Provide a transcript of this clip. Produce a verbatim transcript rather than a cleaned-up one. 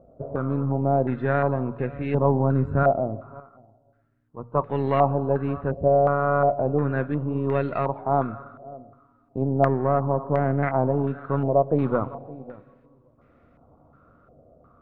منهما رجالا كثيرا ونساء واتقوا الله الذي تساءلون به والأرحام إن الله كان عليكم رقيبا